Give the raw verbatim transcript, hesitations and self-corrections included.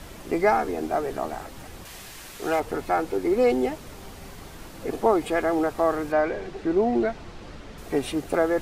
legavi e andavi dall'altra. Un altro tanto di legna e poi c'era una corda più lunga che si traversava